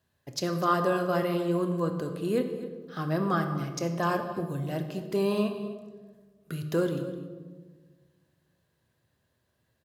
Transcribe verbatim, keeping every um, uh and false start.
रातचें वादळ वारें येवन वतकीर हांवें मान्न्याचें दार उगडल्यार कितें? भितर